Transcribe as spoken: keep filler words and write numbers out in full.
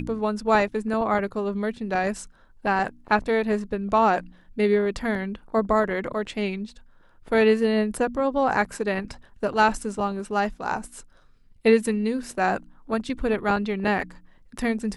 of one's wife is no article of merchandise that, after it has been bought, may be returned, or bartered, or changed, for it is an inseparable accident that lasts as long as life lasts. It is a noose that, once you put it round your neck, it turns into